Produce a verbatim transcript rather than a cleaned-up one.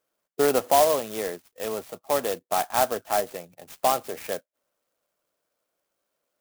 Through the following years, it was supported by advertising and sponsorship.